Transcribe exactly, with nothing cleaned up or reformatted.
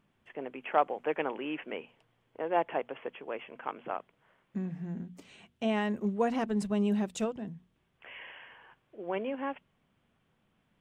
it's going to be trouble. They're going to leave me. You know, that type of situation comes up. Mm-hmm. And what happens when you have children? When you have